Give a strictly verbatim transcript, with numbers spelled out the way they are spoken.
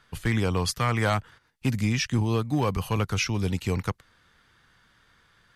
אופיליה לאוסטרליה, הדגיש כי הוא רגוע בכל הקשור לניקיון כפיים.